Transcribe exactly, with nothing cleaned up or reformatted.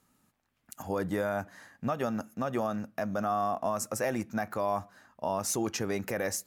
hogy nagyon, nagyon ebben a, az, az elitnek a, a szócsövén keresztül